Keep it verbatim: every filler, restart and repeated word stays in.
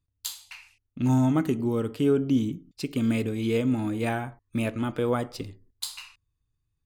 Ngo ma kiguro ki odi ci kimedo iye moo yaa mit ma pe wacci.